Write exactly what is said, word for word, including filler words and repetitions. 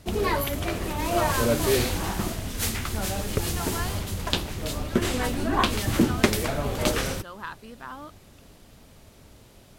So happy about.